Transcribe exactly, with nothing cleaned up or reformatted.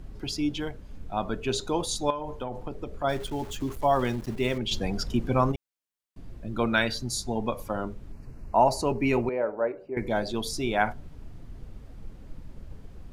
procedure, uh, but just go slow. Don't put the pry tool too far in to damage things. Keep it on the and go nice and slow but firm. Also be aware right here, guys, you'll see after